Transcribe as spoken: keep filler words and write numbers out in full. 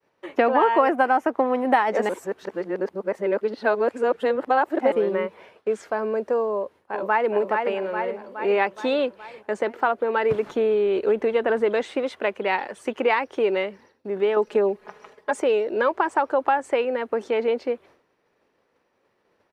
de alguma claro. coisa da nossa comunidade, eu né? Do Conselho de Jogos, eu sempre falar para ele, né? Isso faz muito, vale muito vale, a pena, vale, né? Vale, e aqui, vale, vale. eu sempre falo para meu marido que o intuito é trazer meus filhos para criar, se criar aqui, né? Viver o que eu, assim, não passar o que eu passei, né? Porque a gente